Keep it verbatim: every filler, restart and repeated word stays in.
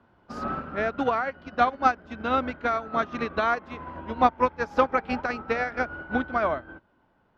é, do ar, que dá uma dinâmica, uma agilidade e uma proteção para quem está em terra muito maior.